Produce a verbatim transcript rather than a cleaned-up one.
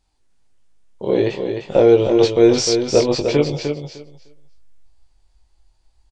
Uy, a ver, ¿nos puedes dar las opciones?